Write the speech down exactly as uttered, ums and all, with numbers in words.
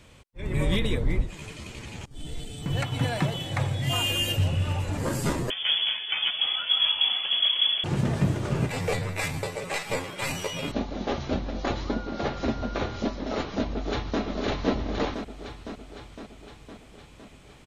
video video